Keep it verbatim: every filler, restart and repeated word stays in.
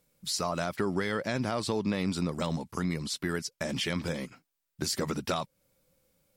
Sought after, rare, and household names in the realm of premium spirits and champagne. Discover the top